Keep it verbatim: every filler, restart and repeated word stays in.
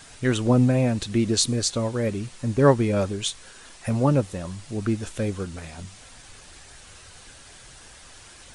Here's one man to be dismissed already, and there will be others, and one of them will be the favored man.